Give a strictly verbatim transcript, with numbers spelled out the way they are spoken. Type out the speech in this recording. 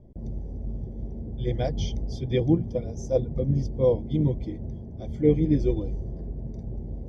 Les matchs se déroulent à la salle omnisports Guy Môquet à Fleury-les-Aubrais.